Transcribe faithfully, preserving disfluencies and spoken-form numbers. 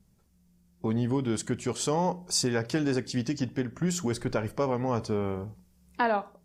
au niveau de ce que tu ressens, c'est laquelle des activités qui te plaît le plus ou est-ce que tu n'arrives pas vraiment à te... Alors,